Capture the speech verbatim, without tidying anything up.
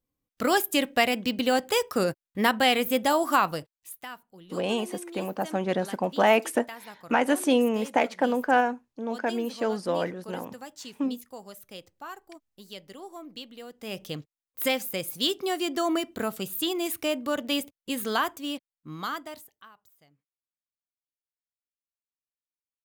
Простір перед бібліотекою na березі Daugava став doenças, que tem mutação de herança complexa, mas assim, estética nunca, nunca me encheu os olhos, não. Користувачів міського скейт-парку є другом бібліотеки. Це всесвітньо відомий професійний скейтбордист із Латвії Madars Apse.